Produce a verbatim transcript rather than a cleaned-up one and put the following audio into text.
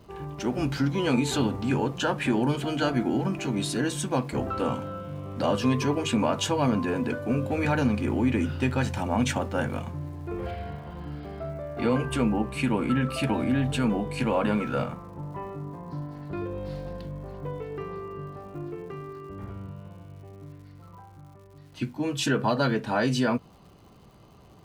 조금 불균형 있어도 니 어차피 오른손잡이고 오른쪽이 셀 수밖에 없다. 나중에 조금씩 맞춰가면 되는데 꼼꼼히 하려는 게 오히려 이때까지 다 망쳐왔다 얘가. 영 점 오 킬로그램, 일 킬로그램, 일 점 오 킬로그램 아량이다. 뒤꿈치를 바닥에 닿이지 않고